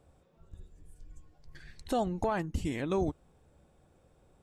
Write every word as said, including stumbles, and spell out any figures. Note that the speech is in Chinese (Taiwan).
纵贯铁路